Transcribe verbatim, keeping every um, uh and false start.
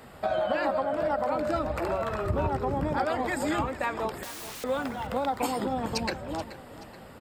Venga, como venga, como venga, como venga. A ver qué sí. Venga, como venga, como.